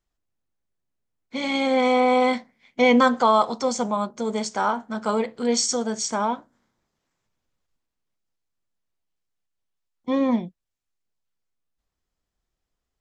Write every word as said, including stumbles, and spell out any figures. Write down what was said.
へえ、えーなんかお父様はどうでした？なんかうれ、嬉しそうでした？うん。